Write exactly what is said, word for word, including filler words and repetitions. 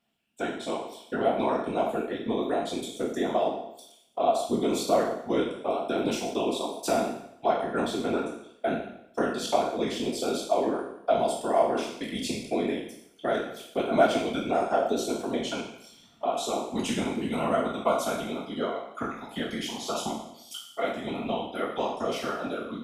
thing. So here we have norepinephrine eight milligrams into fifty milliliters. Uh, so we're going to start with uh, the initial dose of ten micrograms a minute, and per this calculation it says our mLs per hour should be eighteen point eight, right? But imagine we did not have this information. Uh, so what you're going to do, you're going to arrive at the bedside, you're going to do your critical care patient assessment, right? You're going to note their blood pressure and their